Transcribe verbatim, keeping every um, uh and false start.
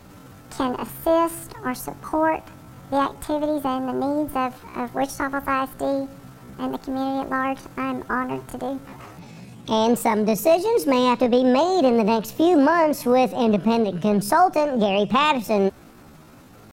can assist or support the activities and the needs of, of Wichita Falls I S D and the community at large, I'm honored to do. And some decisions may have to be made in the next few months with independent consultant Gary Patterson.